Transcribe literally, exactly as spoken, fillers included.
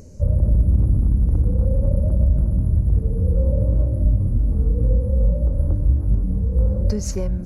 Deuxième